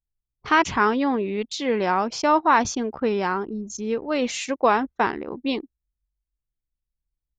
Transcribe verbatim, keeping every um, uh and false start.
它常用于治疗消化性溃疡以及胃食管反流病。